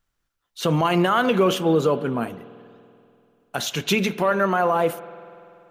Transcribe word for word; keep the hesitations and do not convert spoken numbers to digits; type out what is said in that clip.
So my non-negotiable is open-minded. A strategic partner in my life,